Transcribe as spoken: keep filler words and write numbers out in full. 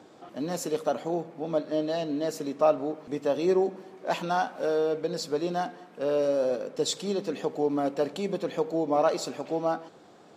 الناس اللي اقترحوه هم الآن الناس اللي طالبوا بتغييره. احنا بالنسبة لنا تشكيلة الحكومة، تركيبة الحكومة، رئيس الحكومة